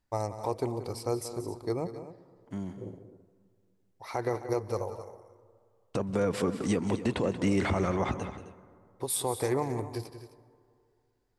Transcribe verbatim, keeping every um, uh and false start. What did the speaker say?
عن قاتل متسلسل وكده، مم. وحاجة بجد روعة. طب ف- يا- مدته قد ايه الحلقة الواحدة؟ بص هو تقريبا مدته